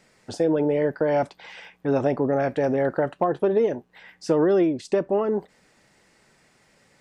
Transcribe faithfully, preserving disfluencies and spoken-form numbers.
assembling the aircraft, because I think we're going to have to have the aircraft parts put it in. So really, step one,